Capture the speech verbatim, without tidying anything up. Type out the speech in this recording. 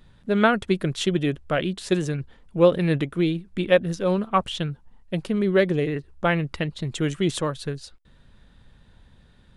The amount to be contributed by each citizen will in a degree be at his own option and can be regulated by an attention to his resources.